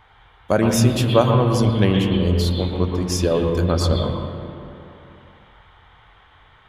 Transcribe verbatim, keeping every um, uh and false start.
para incentivar novos empreendimentos com potencial internacional.